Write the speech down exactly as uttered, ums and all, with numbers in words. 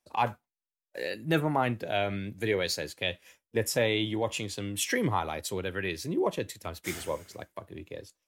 I uh, never mind um, video essays, okay? Let's say you're watching some stream highlights or whatever it is, and you watch it at two times speed as well, because like, fuck it, who cares?